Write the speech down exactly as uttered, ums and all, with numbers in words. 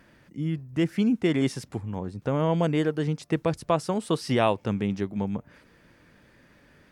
e define interesses por nós. Então é uma maneira da gente ter participação social também, de alguma maneira.